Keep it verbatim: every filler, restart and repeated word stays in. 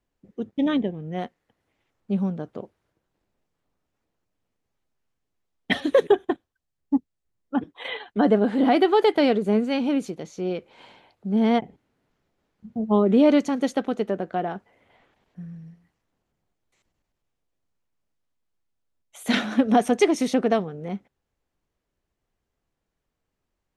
売ってないんだろうね。日本だと。ま、まあでもフライドポテトより全然ヘルシーだし、ね。もうリアルちゃんとしたポテトだから。うん。そう、まあそっちが主食だもんね。